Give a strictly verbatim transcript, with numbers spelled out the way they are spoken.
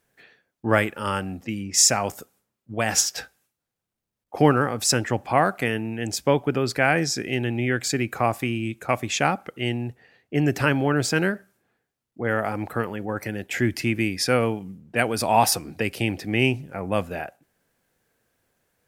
right on the southwest corner of Central Park, and, and spoke with those guys in a New York City coffee coffee shop in in the Time Warner Center, where I'm currently working at True T V. So that was awesome. They came to me. I love that.